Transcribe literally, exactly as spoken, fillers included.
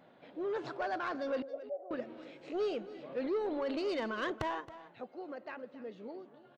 نضحكوا على بعضنا نوليو سنين. اليوم ولينا معناتها حكومة تعمل في مجهود